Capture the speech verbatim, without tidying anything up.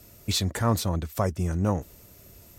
Isham counts on to fight the unknown.